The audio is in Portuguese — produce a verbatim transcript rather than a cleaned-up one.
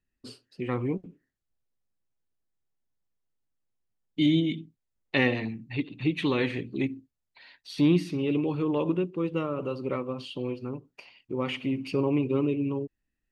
Você já viu? E é, Heath Heath Ledger, ele- sim, sim, ele morreu logo depois da- das gravações, né? Eu acho que, se eu não me engano, ele não.